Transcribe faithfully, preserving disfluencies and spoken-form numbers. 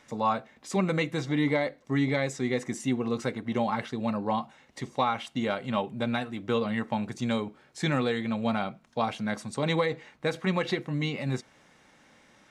It's a lot. Just wanted to make this video guy for you guys so you guys can see what it looks like if you don't actually want to run to flash the uh, you know the nightly build on your phone, because you know sooner or later you're gonna want to flash the next one. So anyway, that's pretty much it from me and this.